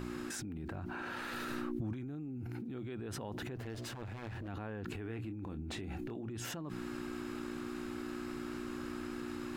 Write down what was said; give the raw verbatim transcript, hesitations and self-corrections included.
있습니다. 우리는 여기에 대해서 어떻게 대처해 나갈 계획인 건지, 또 우리 수산업